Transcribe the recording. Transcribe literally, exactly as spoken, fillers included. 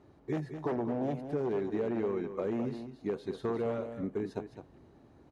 Es columnista del diario El País y asesora empresas.